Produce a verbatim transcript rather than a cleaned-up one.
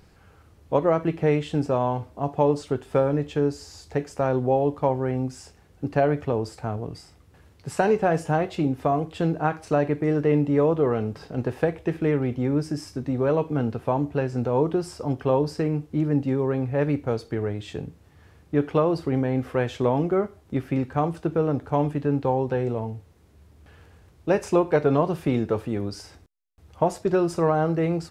Other applications are upholstered furnitures, textile wall coverings and terry cloth towels. The sanitized hygiene function acts like a built-in deodorant and effectively reduces the development of unpleasant odors on clothing even during heavy perspiration. Your clothes remain fresh longer, you feel comfortable and confident all day long. Let's look at another field of use. Hospital surroundings